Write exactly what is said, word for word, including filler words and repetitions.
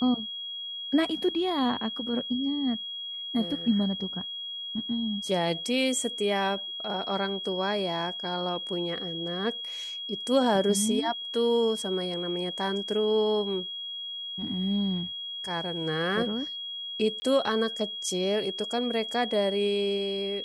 Oh, nah itu dia. Aku baru ingat. Nah, itu Nah, gimana tuh, Kak? Mm-mm. jadi setiap eh, orang tua ya kalau punya anak itu harus Mm-mm. siap tuh sama yang namanya tantrum Mm-mm. karena Terus? itu anak kecil itu kan mereka dari